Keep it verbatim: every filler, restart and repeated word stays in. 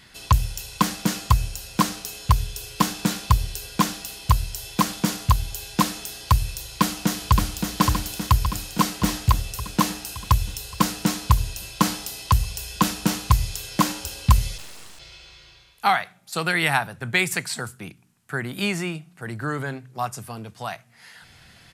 All right, so there you have it, the basic surf beat. Pretty easy, pretty groovin', lots of fun to play.